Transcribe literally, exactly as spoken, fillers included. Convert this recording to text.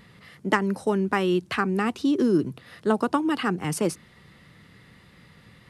ดันคนไปทำหน้าที่อื่นเราก็ต้องมาทำ assess